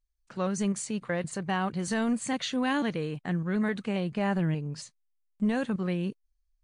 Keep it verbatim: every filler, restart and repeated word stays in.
closing secrets about his own sexuality and rumored gay gatherings. Notably,